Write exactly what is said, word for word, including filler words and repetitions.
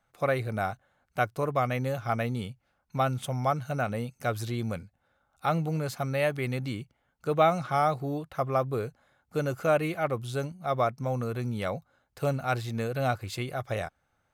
फरायहोना doctor बानायनो हानायनि मान-सम्मान होनानै गाबज्रियोमोन। आं बुंनो साननाया बेनोदि गोबां हा-हु थाब्लाबो गोनोखोआरि आदबजों आबाद मावनो रोङियाव धोन आरजिनो रोङाखैसै आफाया।